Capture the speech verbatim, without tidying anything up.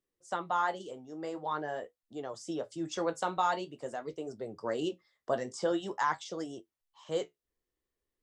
somebody and you may want to, you know, see a future with somebody because everything's been great. But until you actually hit